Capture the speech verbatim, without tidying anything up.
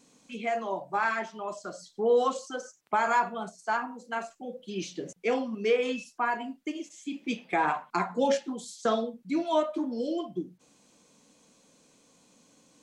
e renovar as nossas forças para avançarmos nas conquistas. É um mês para intensificar a construção de um outro mundo.